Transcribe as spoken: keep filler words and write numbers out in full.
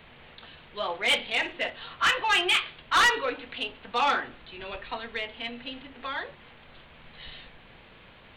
Well, Red Hen said, I'm going next. I'm going to paint the barn. Do you know what color Red Hen painted the barn?